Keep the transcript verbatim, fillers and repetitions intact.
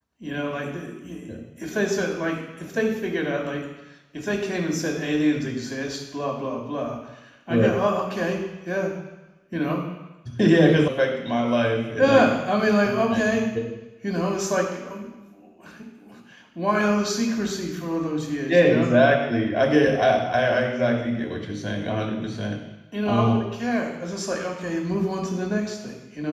You know, like yeah. if they said, like if they figured out, like if they came and said aliens exist, blah blah blah, I right. go, oh okay, yeah, you know. Yeah, because it affected my life. Yeah, I mean, like okay, you know, it's like. Why all the secrecy for all those years? Yeah, you know? Exactly. I get. I, I exactly get what you're saying. A hundred percent. You know, um, I don't care. It's just like okay, move on to the next thing. You know.